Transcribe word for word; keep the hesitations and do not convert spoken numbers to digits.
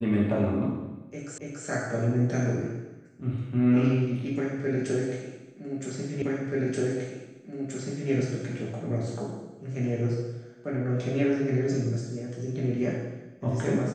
alimentando, ¿no? Ex- exacto, alimentándome. Ujú. Eh, y por ejemplo, el hecho de que muchos ingenieros, por ejemplo, el hecho de que muchos ingenieros pues, que yo conozco, ingenieros, bueno, no ingenieros, ingenieros, sino estudiantes de ingeniería en Ok. sistemas,